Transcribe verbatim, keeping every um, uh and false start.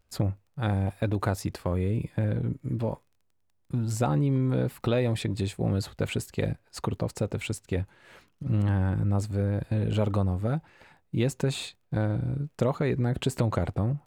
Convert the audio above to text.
edukacji twojej, bo zanim wkleją się gdzieś w umysł te wszystkie skrótowce, te wszystkie nazwy żargonowe, jesteś trochę jednak czystą kartą